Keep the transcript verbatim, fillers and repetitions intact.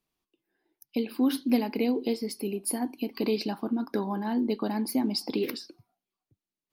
El fust de la creu és estilitzat i adquireix la forma octogonal decorant-se amb estries.